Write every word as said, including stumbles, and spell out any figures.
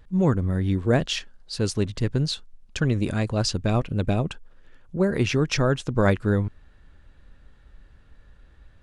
"Mortimer, you wretch," says Lady Tippins, turning the eyeglass about and about, "where is your charge the bridegroom?"